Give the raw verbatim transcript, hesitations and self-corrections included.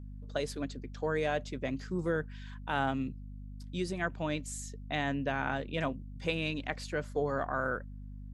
place. We went to Victoria, to Vancouver, um, using our points and, uh, you know, paying extra for our